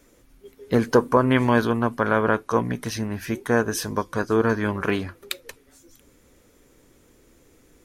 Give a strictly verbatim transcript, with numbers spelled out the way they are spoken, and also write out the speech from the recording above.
El topónimo es una palabra komi que significa "desembocadura de un río".